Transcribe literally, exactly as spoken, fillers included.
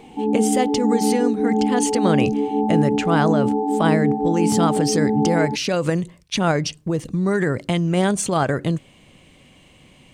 is set to resume her testimony in the trial of fired police officer Derek Chauvin, charged with murder and manslaughter in